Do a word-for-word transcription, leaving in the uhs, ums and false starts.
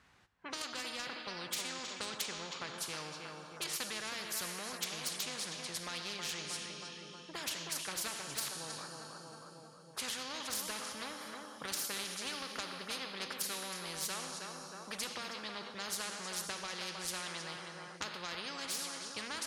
Благояр получил то, чего хотел, и собирается молча исчезнуть из моей жизни, даже не сказав ни слова. Тяжело вздохнув, проследила, как дверь в лекционный зал, где пару минут назад мы сдавали экзамены, отворилась, и нас